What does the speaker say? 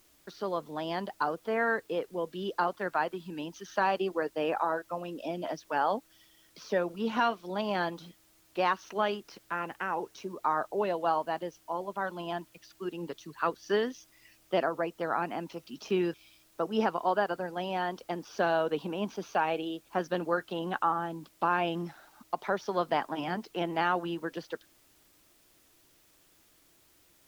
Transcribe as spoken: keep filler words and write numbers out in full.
parcel of land out there. It will be out there by the Humane Society where they are going in as well. So we have land, Gaslight on out to our oil well. That is all of our land, excluding the two houses that are right there on M fifty-two. But we have all that other land. And so the Humane Society has been working on buying a parcel of that land. And now we were just